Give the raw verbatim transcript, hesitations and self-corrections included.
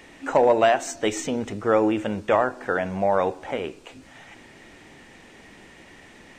coalesce, they seem to grow even darker and more opaque.